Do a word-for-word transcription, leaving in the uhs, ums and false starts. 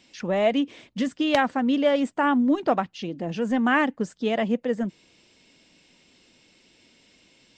Chueri diz que a família está muito abatida. José Marcos, que era representante